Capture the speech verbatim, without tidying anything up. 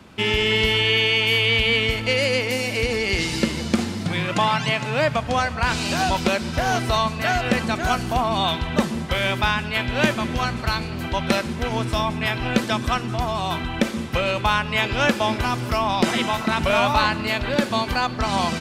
มือบอลเนี่ยเอ้ยประพวนพลังบ่เกิดผู้ซองเนี่ยเอ้ยจับคอนฟองมือบานเนี่ยเอ้ยประพวนพลังบ่เกิดผู้ซองเนี่ยเอ้ยจับคอนฟองเบอร์บานเนี่ยเอ้ยบองรับรองให้บองรับเบอร์บานเนี่ยเอ้ยบองรับรอง